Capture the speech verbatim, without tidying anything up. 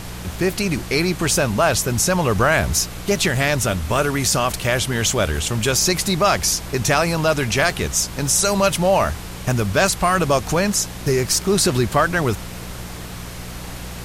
fifty to eighty percent less than similar brands. Get your hands on buttery soft cashmere sweaters from just sixty bucks, Italian leather jackets, and so much more. And the best part about Quince, they exclusively partner with